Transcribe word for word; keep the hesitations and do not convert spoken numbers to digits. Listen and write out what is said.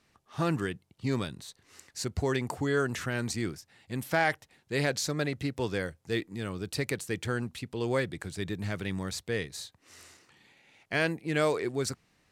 hundred humans supporting queer and trans youth. In fact, they had so many people there, they, you know, the tickets, they turned people away because they didn't have any more space. And, you know, it was a